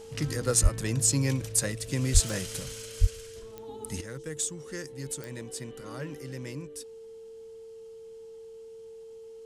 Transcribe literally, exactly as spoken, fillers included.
entwickelt er das Adventssingen zeitgemäß weiter. Die Herbergsuche wird zu einem zentralen Element